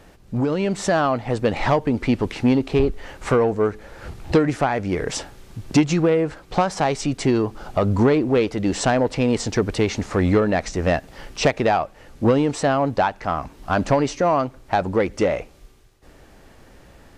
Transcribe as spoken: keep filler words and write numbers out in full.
Williams Sound has been helping people communicate for over thirty-five years. DigiWave plus I C two, a great way to do simultaneous interpretation for your next event. Check it out, williams sound dot com. I'm Tony Strong. Have a great day.